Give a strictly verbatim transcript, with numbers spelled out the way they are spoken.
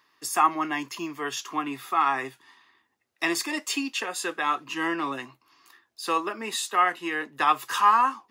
Psalm one nineteen, verse twenty-five. And it's going to teach us about journaling. So let me start here. Davka